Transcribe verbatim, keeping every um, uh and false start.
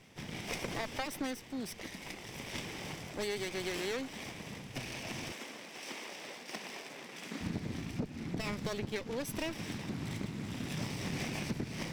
Опасный спуск. Ой-ой-ой-ой-ой. Там вдалеке остров.